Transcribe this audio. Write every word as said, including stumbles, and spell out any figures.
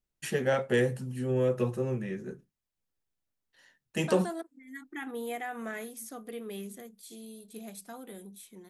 chegar perto de uma torta holandesa. Tem torta. Torta holandesa pra mim era mais sobremesa de, de restaurante, né?